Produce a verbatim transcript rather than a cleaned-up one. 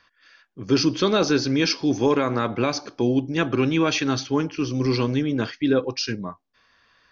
Wyrzucona ze zmierzchu wora na blask południa, broniła się na słońcu zmrużonymi na chwilę oczyma.